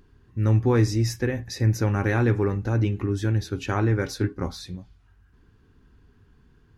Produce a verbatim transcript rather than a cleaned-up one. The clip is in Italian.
Non può esistere senza una reale volontà di inclusione sociale verso il prossimo.